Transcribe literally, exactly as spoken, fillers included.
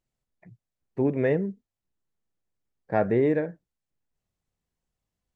Tudo mesmo? Cadeira,